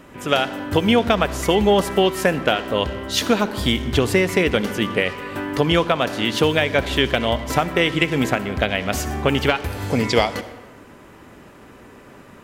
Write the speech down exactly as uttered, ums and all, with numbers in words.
は富岡町総合スポーツセンターと宿泊費助成制度について富岡町障害学習課の三瓶秀文さんに伺います。こんにちは。こんにちは。